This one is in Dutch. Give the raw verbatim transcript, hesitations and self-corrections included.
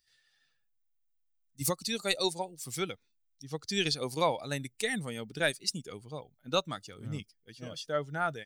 Die vacature kan je overal vervullen. Die vacature is overal. Alleen de kern van jouw bedrijf is niet overal. En dat maakt jou ja. uniek. Weet je wel? Ja. Als je daarover nadenkt.